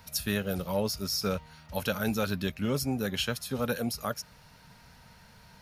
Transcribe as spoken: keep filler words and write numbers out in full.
Sphären raus ist äh, auf der einen Seite Dirk Lürsen, der Geschäftsführer der Emsachs.